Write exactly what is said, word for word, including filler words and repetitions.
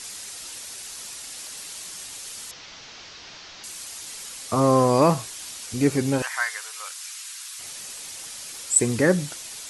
اه، جه في دماغي حاجة دلوقتي. سنجاب.